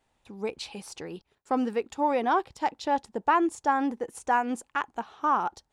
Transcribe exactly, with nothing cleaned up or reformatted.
rich history, from the Victorian architecture to the bandstand that stands at the heart